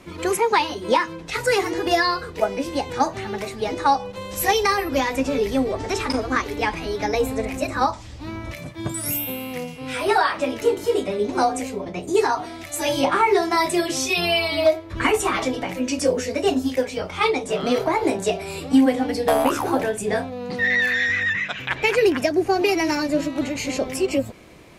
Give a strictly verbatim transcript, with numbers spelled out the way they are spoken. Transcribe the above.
周才华也一样，插座也很特别哦。我们的是点头，他们的是圆头。所以呢，如果要在这里用我们的插头的话，一定要配一个类似的转接头。还有啊，这里电梯里的零楼就是我们的一楼，所以二楼呢就是。而且啊，这里百分之九十的电梯都只有开门键，没有关门键，因为他们觉得没什么好着急的。但这里比较不方便的呢，就是不支持手机支付。